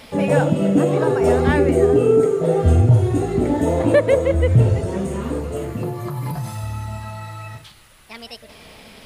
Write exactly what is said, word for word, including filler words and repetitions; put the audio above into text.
那个，那这个买了二位啊。